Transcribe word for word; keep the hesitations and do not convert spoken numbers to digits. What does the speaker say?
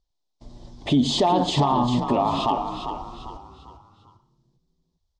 Pishacha Graha.